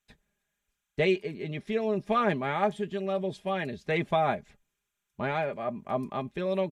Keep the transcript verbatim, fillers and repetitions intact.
Day, and you're feeling fine. My oxygen level's fine. It's day five. My, I'm, I'm, I'm feeling